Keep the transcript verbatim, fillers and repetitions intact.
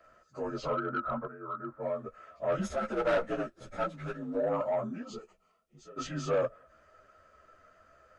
going to starting a new company or a new fund. Uh, he's talking about getting, concentrating more on music. He says he's uh,